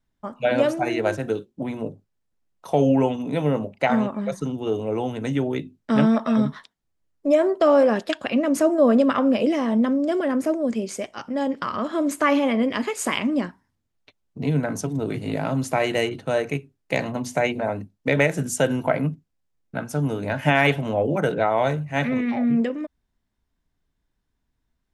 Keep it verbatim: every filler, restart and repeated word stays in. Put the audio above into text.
Ờ, Thuê giống homestay thì bà sẽ được nguyên một khu luôn, giống như là một căn ờ, ờ, có sân vườn rồi luôn thì nó vui. Nếu ờ, ờ. Nhóm tôi là chắc khoảng năm sáu người, nhưng mà ông nghĩ là năm nếu mà năm sáu người thì sẽ ở, nên ở homestay hay là nên ở khách sạn nhỉ? nếu năm sáu người thì ở homestay đây, thuê cái căn homestay nào bé bé xinh xinh, khoảng năm sáu người ở hai phòng ngủ là được rồi, hai Ừ, phòng ngủ. ừ, đúng.